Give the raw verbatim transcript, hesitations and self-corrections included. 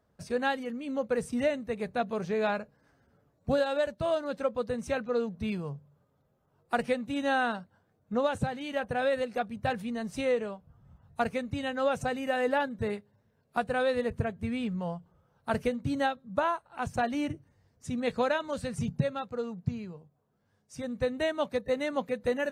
nacional y el mismo presidente que está por llegar pueda ver todo nuestro potencial productivo. Argentina no va a salir a través del capital financiero, Argentina no va a salir adelante a través del extractivismo, Argentina va a salir si mejoramos el sistema productivo, si entendemos que tenemos que tener